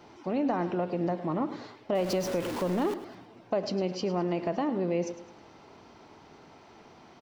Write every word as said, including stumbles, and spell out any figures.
వేసుకొని దాంట్లో కిందకి మనం ఫ్రై చేసి పెట్టుకున్న పచ్చిమిర్చి ఇవన్నీ కదా అవి వేసి